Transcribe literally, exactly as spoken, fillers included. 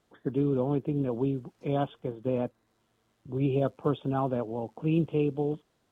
to do. The only thing that we ask is that we have personnel that will clean tables